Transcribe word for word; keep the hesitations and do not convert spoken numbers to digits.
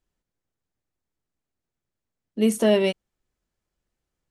Listo, bebé.